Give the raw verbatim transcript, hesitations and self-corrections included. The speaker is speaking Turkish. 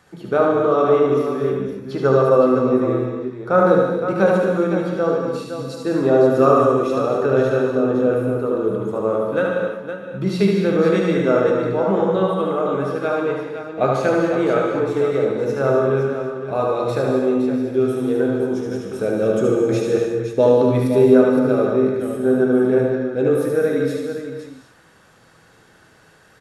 Ki ben bunu abi en iyisi iki dala falan da veriyorum. Kanka birkaç gün böyle iki dal iç, içtim yani zar zor işte arkadaşlarımdan jersey alıyordum falan filan. Bir şekilde böyle de idare ettim ama ondan sonra abi mesela hani akşam dedi ya aklıma şey geldi. Mesela böyle abi akşam yemeği biliyorsun yemek konuşmuştuk sen de atıyorum işte ballı bifteyi yaptık abi. Üstüne de böyle ben o sigara içtim.